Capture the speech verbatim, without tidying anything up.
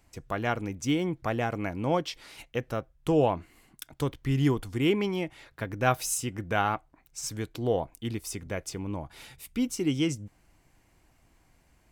Полярный день, полярная ночь — это то, тот период времени, когда всегда светло или всегда темно. В Питере есть